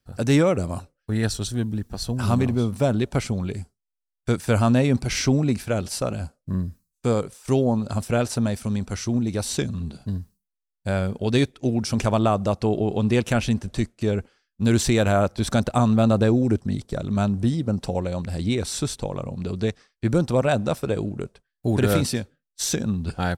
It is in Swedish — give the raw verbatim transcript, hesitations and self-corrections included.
Ja, det gör det, va? Och Jesus vill bli personlig. Han vill bli väldigt personlig. För, för han är ju en personlig frälsare. Mm. För, från, han frälser mig från min personliga synd. Mm. Uh, och det är ett ord som kan vara laddat. Och, och, och en del kanske inte tycker, när du ser här, att du ska inte använda det ordet, Mikael. Men Bibeln talar ju om det här. Jesus talar om det. Och det, vi behöver inte vara rädda för det ordet. ordet. För det finns ju synd. Nej,